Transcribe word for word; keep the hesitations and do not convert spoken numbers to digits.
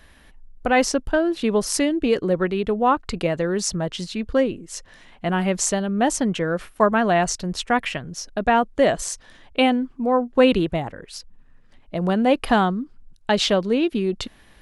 But I suppose you will soon be at liberty to walk together as much as you please, and I have sent a messenger for my last instructions about this and more weighty matters. And when they come, I shall leave you to